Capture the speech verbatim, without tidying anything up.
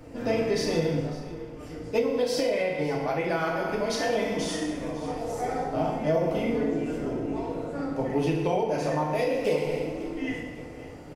Tem T C M. Tem o T C E, bem aparelhado, é o que nós queremos. Tá? É o que o compositor dessa matéria quer.